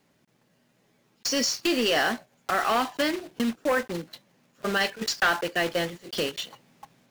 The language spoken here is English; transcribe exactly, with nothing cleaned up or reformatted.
Cystidia are often important for microscopic identification.